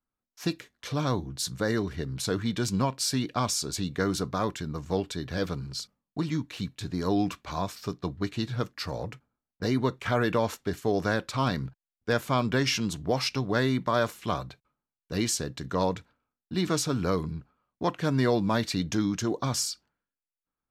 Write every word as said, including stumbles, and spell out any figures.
Thick clouds veil him, so he does not see us as he goes about in the vaulted heavens. Will you keep to the old path that the wicked have trod? They were carried off before their time, their foundations washed away by a flood. They said to God, "Leave us alone. What can the Almighty do to us?"